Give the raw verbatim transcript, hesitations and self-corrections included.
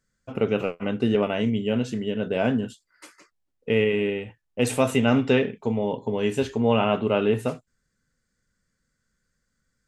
pero que realmente llevan ahí millones y millones de años. Eh, es fascinante, como, como dices, como la naturaleza